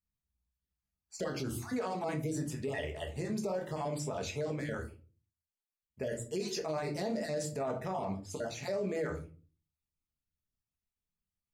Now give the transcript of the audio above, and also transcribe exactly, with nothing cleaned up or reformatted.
Start your free online visit today at hims.com slash Hail Mary. That's H-I-M-S dot com slash Hail Mary.